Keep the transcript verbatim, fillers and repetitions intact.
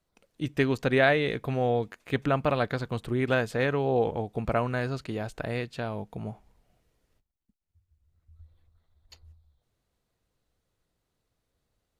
¿Y te gustaría eh, como qué plan para la casa? ¿Construirla de cero o, o comprar una de esas que ya está hecha o cómo?